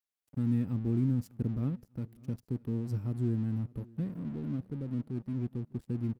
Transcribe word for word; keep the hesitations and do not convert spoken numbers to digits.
stane a bolí nás chrbát, tak často to zhadzujeme na to. Hej, a bolí ma chrbát, no to je tým, že toľko sedím.